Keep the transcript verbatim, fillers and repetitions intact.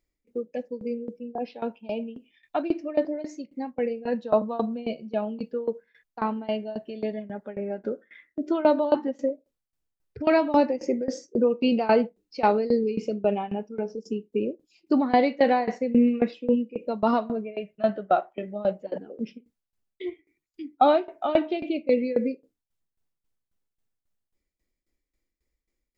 तो तक कुकिंग वुकिंग का शौक है नहीं। अभी थोड़ा-थोड़ा सीखना पड़ेगा, जॉब-वॉब में जाऊँगी तो काम आएगा, अकेले रहना पड़ेगा तो। तो थोड़ा बहुत ऐसे थोड़ा बहुत ऐसे बस रोटी, दाल, चावल वही सब बनाना थोड़ा-सा सीख रही हूँ। तुम्हारी तरह ऐसे मशरूम के कबाब वगैरह इतना तो बाप रे! बहुत ज़्यादा हो गया। और और क्या-क्या कर रही हो अभी?